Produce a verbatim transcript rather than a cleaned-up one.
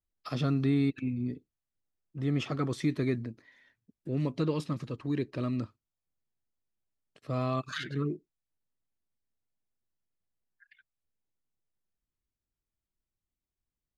عشان دي دي مش حاجة بسيطة جدا، وهم ابتدوا اصلا في تطوير الكلام ده. ف